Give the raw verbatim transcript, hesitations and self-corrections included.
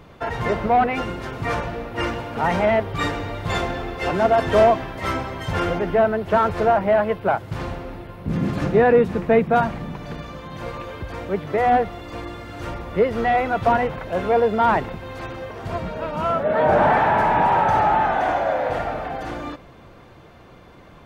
This morning, I had another talk with the German Chancellor, Herr Hitler. Here is the paper which bears his name upon it as well as mine.